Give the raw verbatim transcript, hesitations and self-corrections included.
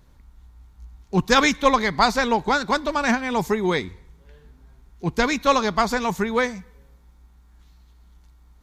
Usted ha visto lo que pasa en los... ¿Cuánto manejan en los freeways? ¿Usted ha visto lo que pasa en los freeways?